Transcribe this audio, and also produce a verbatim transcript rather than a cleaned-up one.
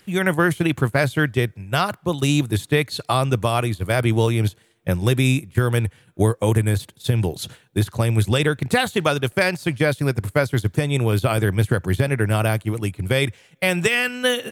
University professor did not believe the sticks on the bodies of Abby Williams and Libby German were Odinist symbols. This claim was later contested by the defense, suggesting that the professor's opinion was either misrepresented or not accurately conveyed. And then